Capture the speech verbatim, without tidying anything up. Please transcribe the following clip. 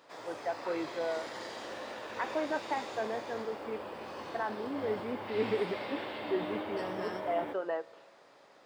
fosse a coisa, a coisa certa, né? Sendo que pra mim não existe, não existe nada certo, né?